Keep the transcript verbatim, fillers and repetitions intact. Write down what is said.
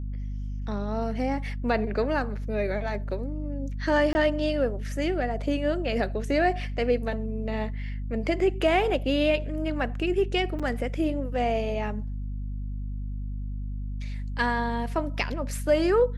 Ờ, thế á? Mình cũng là một người, gọi là, cũng hơi hơi nghiêng về một xíu, gọi là, thiên hướng nghệ thuật một xíu ấy. Tại vì mình, à, mình thích thiết kế này kia, nhưng mà cái thiết kế của mình sẽ thiên về, à, à, phong cảnh một xíu.